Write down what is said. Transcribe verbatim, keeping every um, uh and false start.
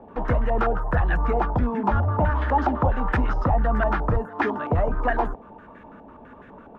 sana sketch. Kashin politician da manifesto mai aikala